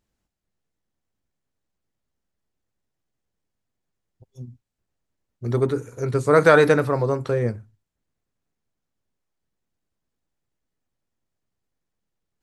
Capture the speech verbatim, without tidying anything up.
انت كنت انت اتفرجت عليه تاني في رمضان طيب؟